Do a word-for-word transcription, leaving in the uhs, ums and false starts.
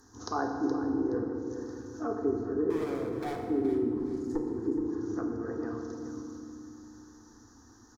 five feet behind the air. Okay, so they're uh, about maybe fifty feet from me right now.